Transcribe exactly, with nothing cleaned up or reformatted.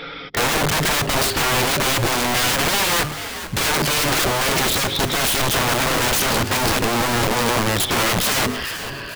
Substitutions or variations of things that we want to do in this story.